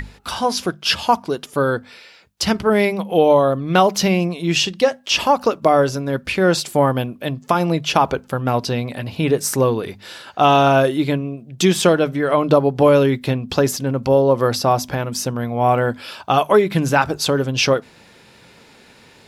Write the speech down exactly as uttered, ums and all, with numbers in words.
calls for chocolate for tempering or melting. You should get chocolate bars in their purest form and, and finely chop it for melting and heat it slowly. Uh, you can do sort of your own double boiler. You can place it in a bowl over a saucepan of simmering water, uh, or you can zap it sort of in short